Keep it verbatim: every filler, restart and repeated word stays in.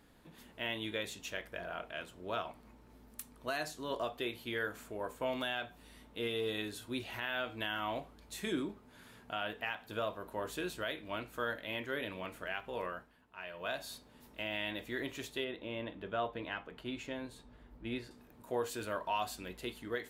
and you guys should check that out as well. Last little update here for PhoneLab is we have now two uh, app developer courses, right? One for Android and one for Apple or iOS. And if you're interested in developing applications, these courses are awesome. They take you right